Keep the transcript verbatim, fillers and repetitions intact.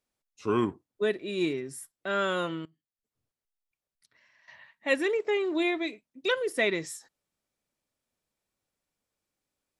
True. What is? Um, has anything weird? Let me say this.